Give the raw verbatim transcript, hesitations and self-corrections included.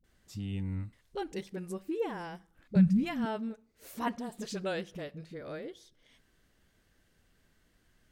Dean. Und ich bin Sophia. Und wir haben fantastische Neuigkeiten für euch.